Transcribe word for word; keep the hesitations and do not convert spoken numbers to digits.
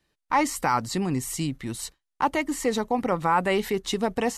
a estados e municípios, até que seja comprovada a efetiva prestação